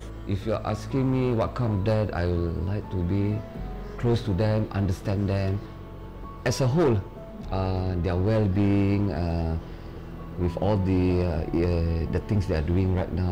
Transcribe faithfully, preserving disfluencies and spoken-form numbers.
If you're asking me what kind of dad I would like to be, close to them, understand them as a whole, uh, their well-being, uh, with all the uh, uh, the things they are doing right now.